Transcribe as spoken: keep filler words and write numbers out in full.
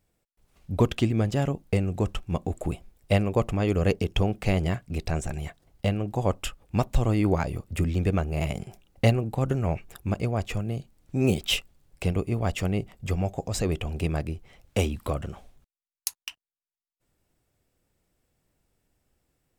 Got Kilimanjaro en got ma okwe. En got ma yudore e tong' Kenya gi Tanzania. En got ma thoro ywayo jolimbe mang'eny. En godno ma iwacho ni ng'ich kendo iwacho ni jomoko osewito ngimagi ei godno.